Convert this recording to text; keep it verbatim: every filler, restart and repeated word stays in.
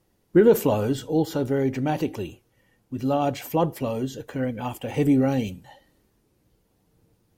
River flows also vary dramatically, with large flood flows occurring after heavy rain.